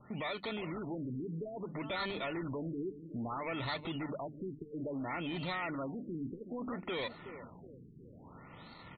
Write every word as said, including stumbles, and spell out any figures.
ಬಾಲ್ಕನಿಲಿ ಒಂದು ಮುದ್ದಾದ ಪುಟಾಣಿ ಅಳಿಲ್ ಬಂದು ನಾವಲ್ಲಿ ಹಾಕಿದ್ದ ಅಕ್ಕಿ ಕಾಳುಗಳನ್ನ ನಿಧಾನವಾಗಿ ತಿಂತ ಕೂಟಿತ್ತು.